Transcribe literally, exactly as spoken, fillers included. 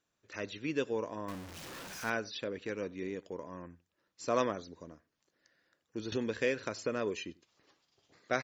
تجوید قرآن از شبکه رادیویی قرآن سلام عرض میکنم. روزتون بخیر، خسته نباشید.